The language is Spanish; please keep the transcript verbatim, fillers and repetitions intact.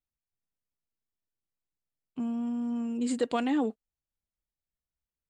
Mm, y si te pones a buscar,